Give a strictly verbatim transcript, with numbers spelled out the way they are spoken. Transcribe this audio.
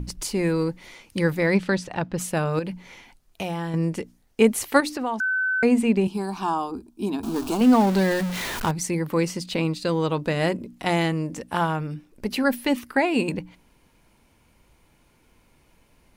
to your very first episode. And it's, first of all, crazy to hear how, you know, you're getting older. Obviously, your voice has changed a little bit. And, um, but you're a fifth grade.